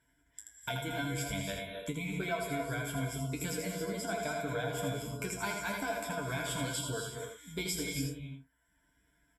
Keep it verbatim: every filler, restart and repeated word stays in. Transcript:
I didn't understand that. Did anybody else read rationalism? Because, and the reason I got to rationalism, because I, I thought kind of rationalists were basically